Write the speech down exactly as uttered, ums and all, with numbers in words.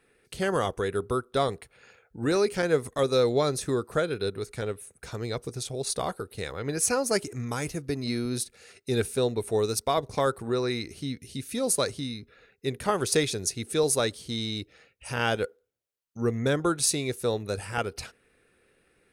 camera operator, Burt Dunk, really kind of are the ones who are credited with kind of coming up with this whole stalker cam. I mean, it sounds like it might have been used in a film before this. Bob Clark really, he he feels like he, in conversations, he feels like he had remembered seeing a film that had a t-